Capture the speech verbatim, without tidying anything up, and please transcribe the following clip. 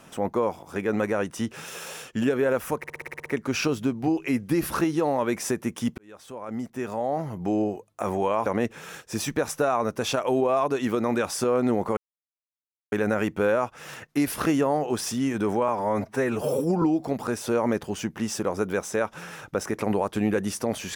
Ou encore Regan Margaritis. Il y avait à la fois quelque chose de beau et d'effrayant avec cette équipe hier soir à Mitterrand. Beau à voir. Mais ces superstars, Natasha Howard, Yvonne Anderson ou encore Elana Ripper. Effrayant aussi de voir un tel rouleau compresseur mettre au supplice leurs adversaires. Basketland aura tenu la distance jusqu'à